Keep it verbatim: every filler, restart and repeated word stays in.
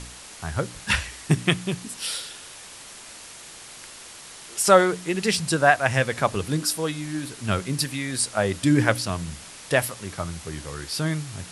I hope. So, in addition to that, I have a couple of links for you. No interviews. I do have some definitely coming for you very soon. I